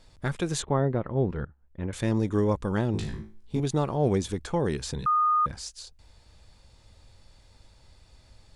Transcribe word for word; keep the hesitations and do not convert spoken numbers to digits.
After the squire got older, and a family grew up around him, he was not always victorious in his tests.